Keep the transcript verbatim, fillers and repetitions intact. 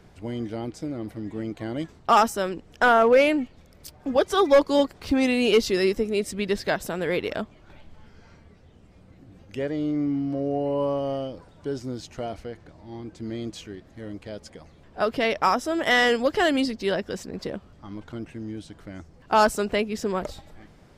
Wayne Johnson. I'm from Greene County. Awesome. Uh, Wayne, what's a local community issue that you think needs to be discussed on the radio? Getting more business traffic onto Main Street here in Catskill. Okay, awesome. And what kind of music do you like listening to? I'm a country music fan. Awesome. Thank you so much.